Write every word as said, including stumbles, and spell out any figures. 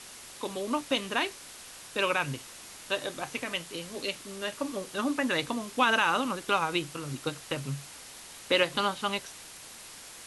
como unos pendrive, pero grandes. Entonces, básicamente, es, es, no, es como, no es un pendrive, es como un cuadrado, no sé si los has visto, los discos externos. Pero estos no son ex